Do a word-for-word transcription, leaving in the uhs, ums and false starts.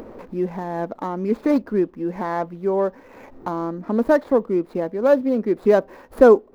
you have um, your straight group, you have your um, homosexual groups, you have your lesbian groups, you have, so